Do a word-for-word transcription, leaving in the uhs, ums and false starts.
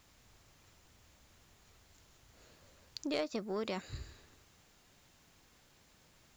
дядя боря